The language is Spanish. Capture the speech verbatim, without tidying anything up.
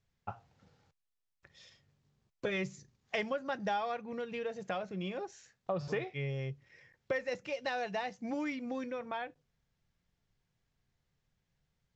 Pues hemos mandado algunos libros a Estados Unidos. ¿Oh, sí? Porque, pues es que la verdad es muy, muy normal.